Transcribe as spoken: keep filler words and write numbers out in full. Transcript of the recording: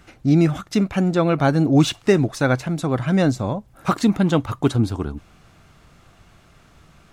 이미 확진 판정을 받은 오십 대 목사가 참석을 하면서 확진 판정 받고 참석을 해요.